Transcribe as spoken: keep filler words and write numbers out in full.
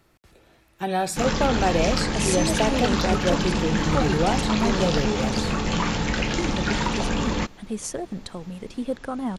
En el seu palmarès hi destaquen quatre títols individuals i un de dobles. And his servant told me that he had gone out